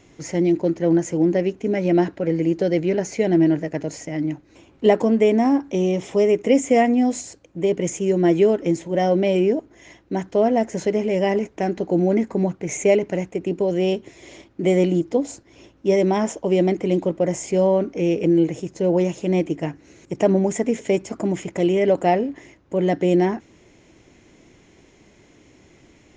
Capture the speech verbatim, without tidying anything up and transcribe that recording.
doce años en contra de una segunda víctima y además por el delito de violación a menor de catorce años. La condena eh, fue de trece años de presidio mayor en su grado medio, más todas las accesorias legales, tanto comunes como especiales para este tipo de, de delitos, y además, obviamente, la incorporación eh, en el registro de huellas genéticas. Estamos muy satisfechos como Fiscalía Local por la pena